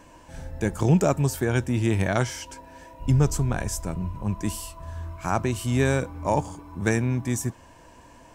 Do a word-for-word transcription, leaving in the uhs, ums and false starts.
der Grundatmosphäre, die hier herrscht, immer zu meistern. Und ich habe hier, auch wenn diese